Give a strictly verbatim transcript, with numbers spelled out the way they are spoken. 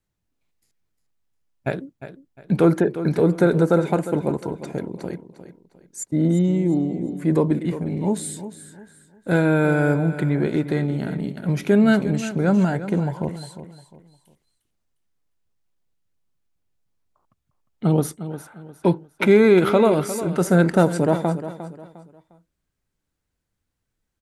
حلو. انت قلت انت قلت ده تالت حرف في الغلطات. حلو طيب. سي وفي دبل اي في النص. آه ممكن يبقى ايه تاني؟ يعني المشكلة إن أنا مش مجمع الكلمة خالص. انا بس اوكي خلاص، انت سهلتها بصراحة.